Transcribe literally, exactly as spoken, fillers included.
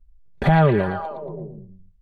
parallel,